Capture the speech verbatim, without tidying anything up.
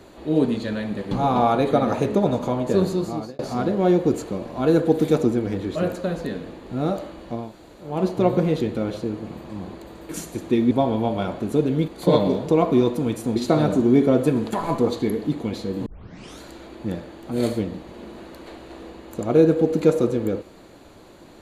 オーディじゃないんだけど、あああれかなんかヘッドホンの顔みたいな、そうそうそうそう、あれ、あれはよく使う。あれでポッドキャスト全部編集してる。あれ使いやすいよね。ああマルチトラック編集に対してるから、うん、X って言ってバンバンバンバンやって、それでミックストラック、トラックよっつもいつつも下のやつが上から全部バーンと出していっこにしたりね、あれが便利。あれでポッドキャストは全部やって